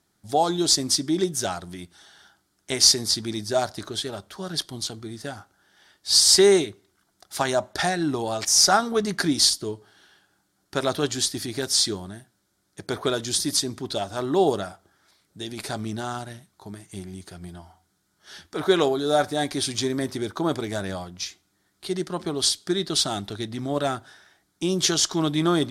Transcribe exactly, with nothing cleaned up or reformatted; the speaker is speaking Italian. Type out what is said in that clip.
Voglio sensibilizzarvi e sensibilizzarti così è la tua responsabilità. Se fai appello al sangue di Cristo per la tua giustificazione e per quella giustizia imputata, allora devi camminare come Egli camminò. Per quello voglio darti anche i suggerimenti per come pregare oggi. Chiedi proprio allo Spirito Santo che dimora in ciascuno di noi